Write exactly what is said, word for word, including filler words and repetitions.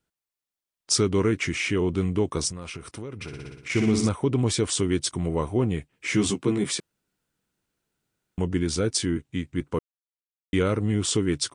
Це, до речі, ще один доказ наших тверджень, що ми знаходимося в совєтському вагоні, що зупинився мобілізацію і відповідно і армію совєтську.